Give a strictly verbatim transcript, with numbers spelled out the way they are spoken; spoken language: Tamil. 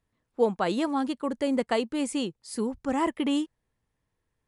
உன் பையன் வாங்கிக் கொடுத்த இந்த கைபேசி சூப்பரா இருக்குடி.